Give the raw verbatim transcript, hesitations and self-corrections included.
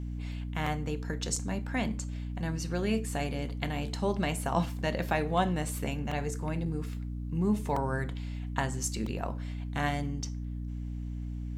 and they purchased my print. And I was really excited, and I told myself that if I won this thing, that I was going to move move forward as a studio. And